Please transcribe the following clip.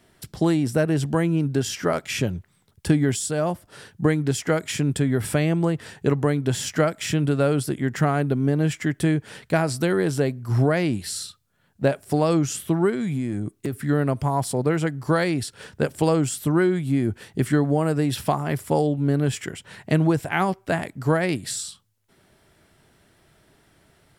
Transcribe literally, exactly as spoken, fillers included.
please, that is bringing destruction to yourself, bring destruction to your family. It'll bring destruction to those that you're trying to minister to. Guys, there is a grace that flows through you if you're an apostle. There's a grace that flows through you if you're one of these fivefold ministers. And without that grace,